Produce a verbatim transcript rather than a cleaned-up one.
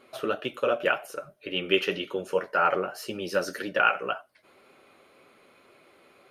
sulla piccola piazza ed invece di confortarla si mise a sgridarla.